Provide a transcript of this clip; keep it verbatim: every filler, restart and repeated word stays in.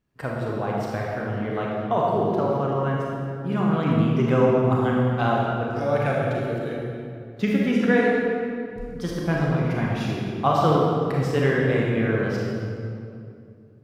covers a wide spectrum, and you're like, oh, cool, telephoto lens. You don't really need to go one hundred. Uh, I like having two fifty. two fifty is great. It just depends on what you're trying to shoot. Also, consider a mirrorless